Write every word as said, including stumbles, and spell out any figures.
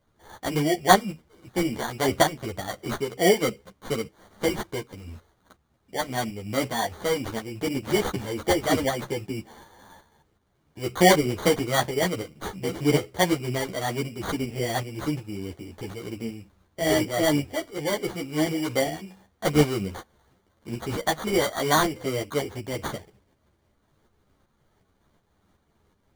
I mean, one thing I'm very thankful about is that all the sort of Facebook and whatnot and the mobile phones and everything didn't exist in those days. Otherwise, there'd be recording and photographic evidence, which would have probably meant that I wouldn't be sitting here having this interview with you, because it would have been... And um, is that is it name of the band? A Good Woman. Which is actually a, a line for a Grateful Dead song.